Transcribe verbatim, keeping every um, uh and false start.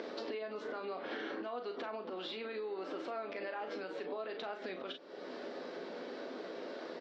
što jednostavno da odu tamo da uživaju sa svojom generacijom, da se bore časno i pošteno.